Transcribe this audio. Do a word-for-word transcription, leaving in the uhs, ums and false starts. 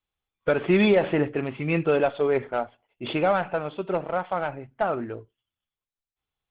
Percibías el estremecimiento de las ovejas, y llegaban hasta nosotros ráfagas de establo.